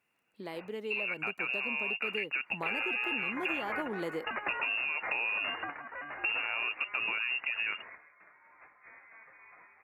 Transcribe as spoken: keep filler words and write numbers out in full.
லைப்ரரியில வந்து புத்தகம் படிப்பது மனதிற்கு நிம்மதியாக உள்ளது.